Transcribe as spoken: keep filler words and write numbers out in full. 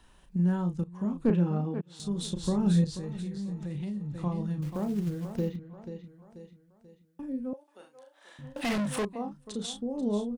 Now the crocodile was so surprised at hearing the hen call him brother that he cried open and forgot to swallow